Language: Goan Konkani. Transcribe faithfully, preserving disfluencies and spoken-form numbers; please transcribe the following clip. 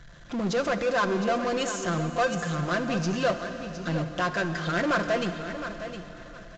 म्हजे फाटीर राविल्लो मनीस सामकोच घामान भिजिल्लो आनी ताका घाण मारताली.